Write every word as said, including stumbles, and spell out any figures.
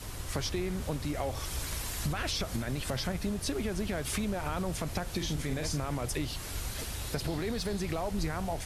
verstehen und die auch wahrscheinlich, nein, nicht wahrscheinlich, die mit ziemlicher Sicherheit viel mehr Ahnung von taktischen Finessen haben als ich. Das Problem ist, wenn sie glauben, sie haben auch